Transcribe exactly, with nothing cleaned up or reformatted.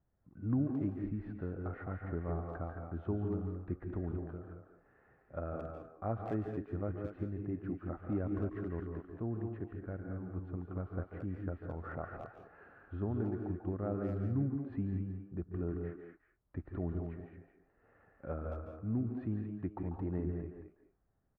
Nu există așa ceva ca zonă tectonică. Asta este ceva ce ține de geografia plăcilor tectonice pe care le învățăm în clasa cincea sau șasea. Zonele culturale nu țin de plăci tectonice, nu țin de continente.